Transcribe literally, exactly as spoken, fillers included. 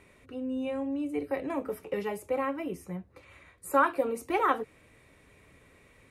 Opinião, misericórdia. Não, eu já esperava isso, né? Só que eu não esperava